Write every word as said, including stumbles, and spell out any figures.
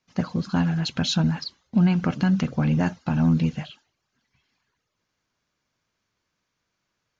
de juzgar a las personas, una importante cualidad para un líder.